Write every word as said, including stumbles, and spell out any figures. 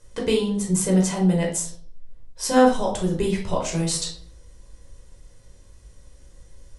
the beans and simmer ten minutes. Serve hot with a beef pot roast.